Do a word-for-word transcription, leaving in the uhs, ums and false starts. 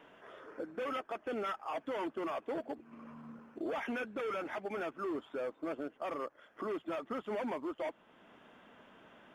الدولة قالت لنا اعطوهم تنعطوكم، واحنا الدولة نحبوا منها فلوس اثناش شهر، فلوسنا فلوسهم هم فلوس